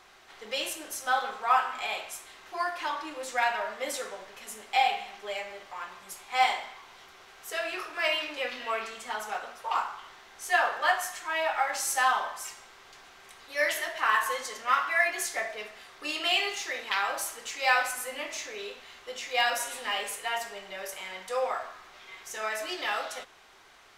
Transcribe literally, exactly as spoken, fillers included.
The basement smelled of rotten eggs. Poor Kelpie was rather miserable because an egg had landed on his head. So you might even give more details about the plot. So let's try it ourselves. Here's the passage. It's not very descriptive. We made a tree house. The tree house is in a tree. The tree house is nice. It has windows and a door. So as we know,